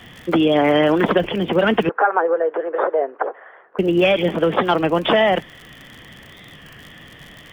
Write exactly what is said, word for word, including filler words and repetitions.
Quindi è una situazione sicuramente più calma di quella dei giorni precedenti. Quindi ieri è stato questo enorme concerto.